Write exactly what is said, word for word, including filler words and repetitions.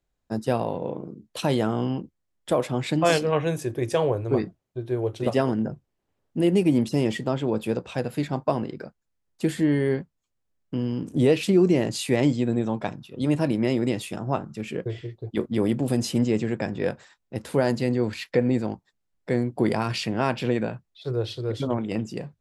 那叫太阳照常升发现正起，常升起，对姜文的嘛，对，对对，我知道。北姜文的。那那个影片也是当时我觉得拍的非常棒的一个，就是嗯，也是有点悬疑的那种感觉，因为它里面有点玄幻，就是对对对，有有一部分情节就是感觉，哎，突然间就是跟那种跟鬼啊、神啊之类的是的，是的，有那是的。种连接。